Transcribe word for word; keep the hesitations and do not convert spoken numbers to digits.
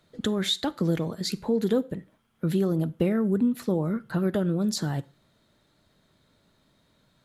The door stuck a little as he pulled it open, revealing a bare wooden floor covered on one side.